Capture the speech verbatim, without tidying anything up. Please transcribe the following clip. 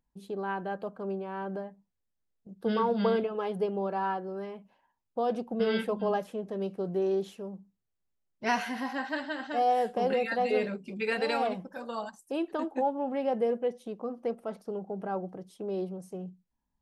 ir lá, dar a tua caminhada, tomar um Uhum. banho mais demorado, né? Pode comer um Uhum. chocolatinho também que eu deixo. É, O pega, traz um. brigadeiro, que brigadeiro é o É, único que eu gosto. então compra um brigadeiro pra ti. Quanto tempo faz que tu não compra algo pra ti mesmo, assim?